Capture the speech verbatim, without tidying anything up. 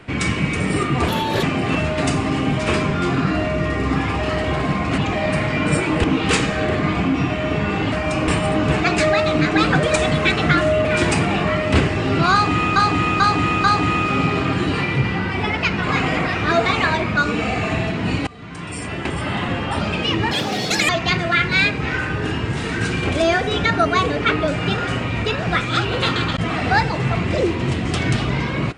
Vượt qua thử thách được chín chín quả với một số